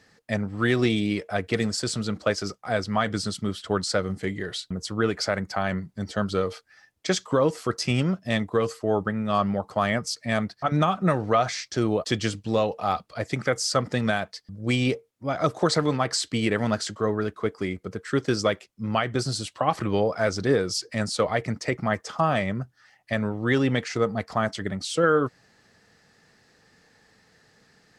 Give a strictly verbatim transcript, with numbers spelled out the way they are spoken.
and really uh, getting the systems in place as, as my business moves towards seven figures. It's a really exciting time in terms of just growth for team and growth for bringing on more clients. And I'm not in a rush to, to just blow up. I think that's something that we, of course, everyone likes speed. Everyone likes to grow really quickly. But the truth is, like, my business is profitable as it is. And so I can take my time and really make sure that my clients are getting served.